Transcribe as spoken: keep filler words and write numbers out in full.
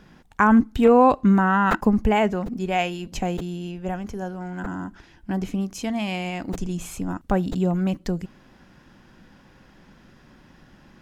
ampio ma completo, direi, ci hai veramente dato una, una definizione utilissima. Poi io ammetto che